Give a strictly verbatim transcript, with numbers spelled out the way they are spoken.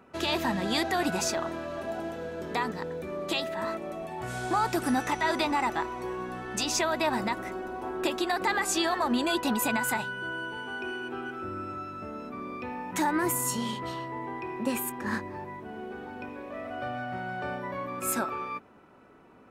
ケイファの言う通りでしょう。だがケイファ、猛徳の片腕ならば自傷ではなく敵の魂をも見抜いてみせなさい。魂ですか。そう、